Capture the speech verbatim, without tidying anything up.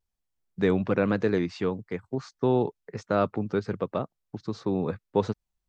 de un programa de televisión que justo estaba a punto de ser papá, justo su esposa